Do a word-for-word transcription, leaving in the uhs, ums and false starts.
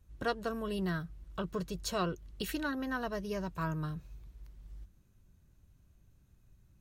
prop del Molinar, el Portitxol i finalment a la badia de Palma.